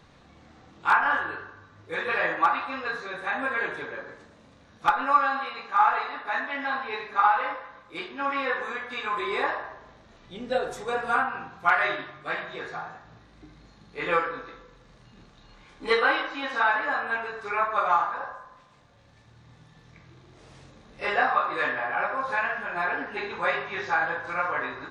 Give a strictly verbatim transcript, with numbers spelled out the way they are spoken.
ஆனால் எங்களை மதிக்கின்ற சில தன்மைகளை சொல்றது. பதினோராம் தேதி காலையில் பன்னிரெண்டாம் தேதி காலை என்னுடைய வீட்டினுடைய இந்த சுவர்தான் படை வைத்தியசாலை. எல்லோருக்கும் இந்த வைத்தியசாலை அங்கன்று திறப்பதாக எல்லாம் இதெல்லாம் சரண் சொன்னார்கள். இன்னைக்கு வைத்தியசாலை திறப்படுது.